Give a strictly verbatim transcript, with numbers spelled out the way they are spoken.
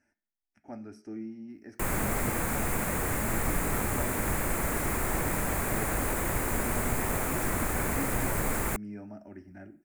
cuando estoy escuchando mi idioma original,